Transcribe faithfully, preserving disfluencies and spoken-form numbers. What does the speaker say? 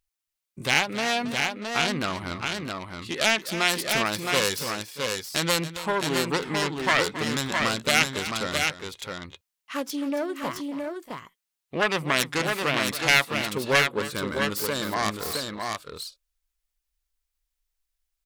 That man? That man? I know him. I know him. He acts nice to my face, and then totally rip me apart the minute my back is turned. How do you know that? How do you know that? One of my good friends happens to work with him in the same office.